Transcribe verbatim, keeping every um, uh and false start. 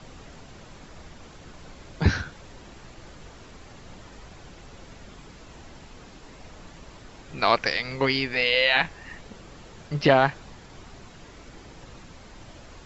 No tengo idea. Ya.